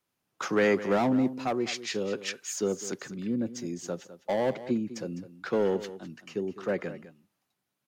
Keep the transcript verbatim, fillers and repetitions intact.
Craigrowney Parish Church serves the communities of Ard Peaton, Cove and Kilcreggan.